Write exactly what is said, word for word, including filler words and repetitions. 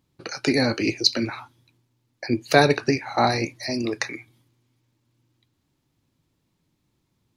at the Abbey has been emphatically High Anglican.